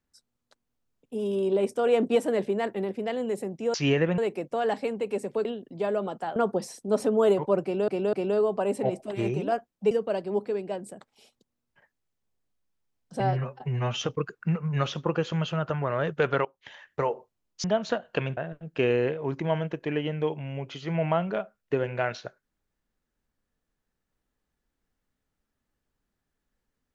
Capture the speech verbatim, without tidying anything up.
y la historia empieza en el final, en el final en el sentido sí, deben... de que toda la gente que se fue ya lo ha matado. No, pues no se muere porque luego, que luego, que luego aparece okay. la historia de que lo ha dicho para que busque venganza. O sea, no, no sé por qué, no, no sé por qué eso me suena tan bueno, ¿eh? pero, pero venganza, que, me, que últimamente estoy leyendo muchísimo manga de venganza.